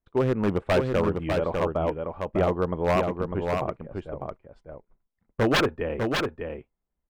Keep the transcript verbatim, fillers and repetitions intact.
go ahead and leave a five-star review. That'll help out. That'll help the algorithm a lot. The algorithm a lot. We can push the podcast out. But what a day! But what a day!